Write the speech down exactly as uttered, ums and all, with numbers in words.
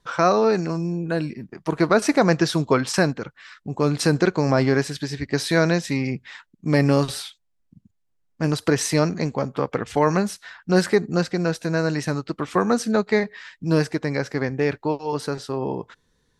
trabajado en una, li- porque básicamente es un call center, un call center con mayores especificaciones y menos, menos presión en cuanto a performance. No es que, no es que no estén analizando tu performance, sino que no es que tengas que vender cosas